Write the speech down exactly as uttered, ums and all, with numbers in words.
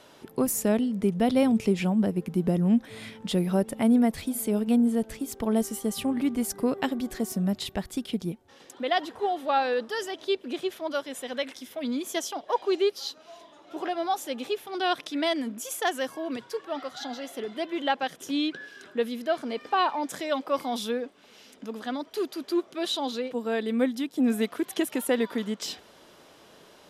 Au sol, des ballets entre les jambes avec des ballons. Joy Roth, animatrice et organisatrice pour l'association Ludesco, arbitrait ce match particulier. Mais là, du coup, on voit deux équipes, Gryffondor et Serdaigle, qui font une initiation au Quidditch. Pour le moment, c'est Gryffondor qui mène dix à zéro, mais tout peut encore changer. C'est le début de la partie. Le Vif d'Or n'est pas entré encore en jeu. Donc vraiment, tout, tout, tout peut changer. Pour les Moldus qui nous écoutent, qu'est-ce que c'est le Quidditch ?